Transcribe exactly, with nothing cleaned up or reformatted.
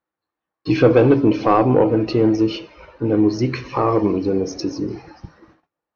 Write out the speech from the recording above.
Die verwendeten Farben orientieren sich an der Musik-Farben-Synästhesie.